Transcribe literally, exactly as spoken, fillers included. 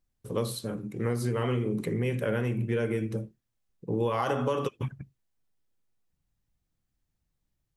خلاص يعني نزل عامل كمية أغاني كبيرة جدا. وعارف برضه